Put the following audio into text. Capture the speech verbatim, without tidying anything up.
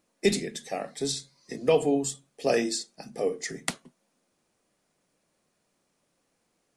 idiot characters in novels, plays and poetry.